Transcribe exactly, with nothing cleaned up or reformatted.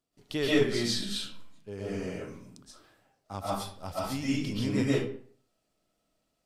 Και, και επίσης, ε, αυ, αυ, αυτή η κοινή είναι